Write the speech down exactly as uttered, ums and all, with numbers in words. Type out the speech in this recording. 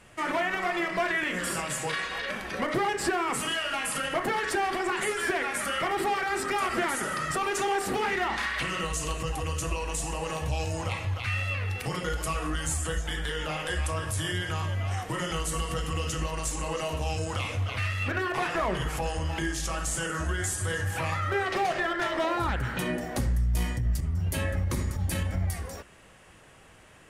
Why you never need body links? My branch off. My branch off as an insect. I'm a father scorpion. So I become a spider. Put a better respect the elder entertainer. When I learn to the pet with a dribble on a soda with a powder. Me not back down. The foundation said respect for. Me not go there, me not go hard.